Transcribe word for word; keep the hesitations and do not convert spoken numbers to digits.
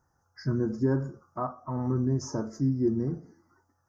Geneviève a emmené sa fille aînée.